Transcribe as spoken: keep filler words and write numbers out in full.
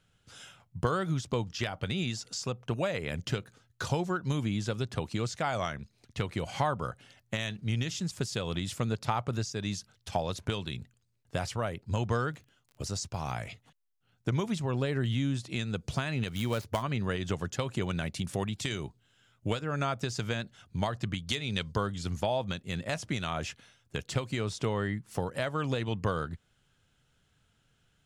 Berg, who spoke Japanese, slipped away and took covert movies of the Tokyo skyline, Tokyo Harbor, and munitions facilities from the top of the city's tallest building. That's right, Moe Berg was a spy. The movies were later used in the planning of U S bombing raids over Tokyo in nineteen forty-two. Whether or not this event marked the beginning of Berg's involvement in espionage, the Tokyo story forever labeled Berg